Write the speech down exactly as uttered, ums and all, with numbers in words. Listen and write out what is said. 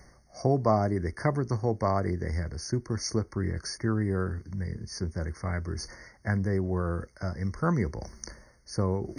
whole body. They covered the whole body. They had a super slippery exterior, made synthetic fibers, and they were uh, impermeable. So